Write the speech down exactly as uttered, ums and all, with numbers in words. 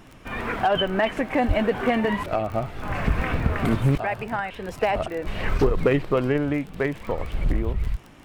Oh, the Mexican Independence. Uh-huh. Mm-hmm. Right behind in the statue. Uh, well, baseball, Little League baseball field.